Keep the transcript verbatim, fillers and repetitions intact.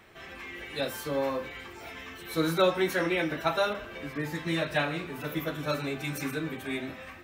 Yes, so so this is the opening ceremony, and the Kata is basically a tally. It's the FIFA twenty eighteen season between